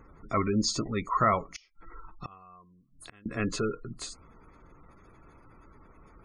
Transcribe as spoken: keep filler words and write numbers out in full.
I would instantly crouch, um, and and to, to